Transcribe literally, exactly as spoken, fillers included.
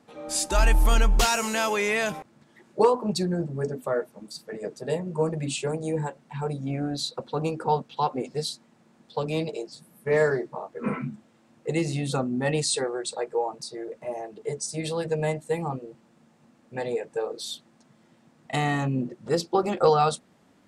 Started from the bottom, now we're here. Welcome to another Withered Fire Films video. Today I'm going to be showing you how, how to use a plugin called Plotme. This plugin is very popular. It is used on many servers I go on to, and it's usually the main thing on many of those. And this plugin allows